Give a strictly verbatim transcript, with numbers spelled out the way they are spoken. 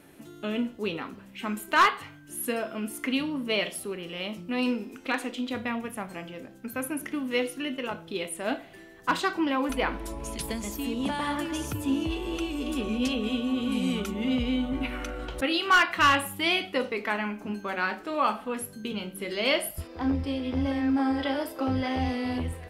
în Winamp. Și am stat să îmi scriu versurile. Noi în clasa a cincea abia învățam franceză. Am stat să-mi scriu versurile de la piesă, așa cum le auzeam. Prima casetă pe care am cumpărat-o a fost, bineînțeles, Amintirile mă răscolesc.